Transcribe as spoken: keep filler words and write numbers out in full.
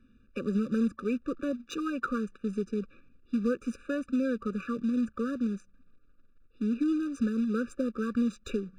It was not men's grief, but their joy Christ visited. He worked his first miracle to help men's gladness. He who loves men loves their gladness too.